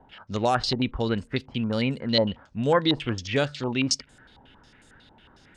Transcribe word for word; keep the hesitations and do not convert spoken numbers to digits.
The Lost City pulled in fifteen million, and then Morbius was just released